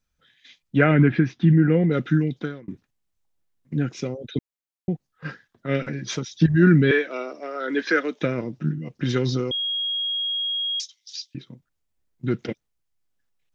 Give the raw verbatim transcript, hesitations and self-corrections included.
Il y a un effet stimulant, mais à plus long terme. C'est-à-dire que ça entre euh, ça stimule, mais à, à un effet retard, à, plus- à plusieurs heures disons, de temps.